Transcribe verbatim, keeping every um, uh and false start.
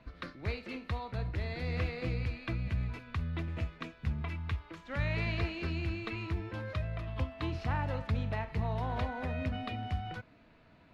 waiting for the day. Strange, he shadows me back home.